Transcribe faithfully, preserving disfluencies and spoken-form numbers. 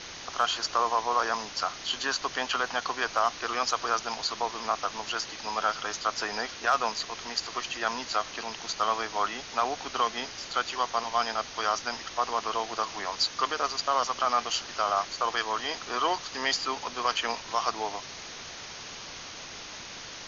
na trasie Stalowa Wola Jamnica. trzydziestopięcioletnia kobieta kierująca pojazdem osobowym na tarnobrzeskich numerach rejestracyjnych, jadąc od miejscowości Jamnica w kierunku Stalowej Woli, na łuku drogi straciła panowanie nad pojazdem i wpadła do rowu dachując. Kobieta została zabrana do szpitala w Stalowej Woli. Ruch w tym miejscu odbywa się wahadłowo.